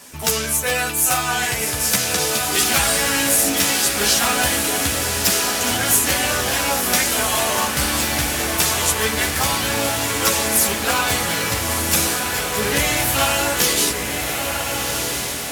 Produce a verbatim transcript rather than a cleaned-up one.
Wo ist der Zeit? Ich kann es nicht beschreiben. Du bist der perfekte Ort. Ich bin gekommen, um zu bleiben. Du lieferst